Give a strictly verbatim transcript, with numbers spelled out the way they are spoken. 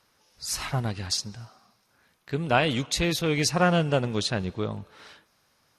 살아나게 하신다. 그럼 나의 육체의 소욕이 살아난다는 것이 아니고요.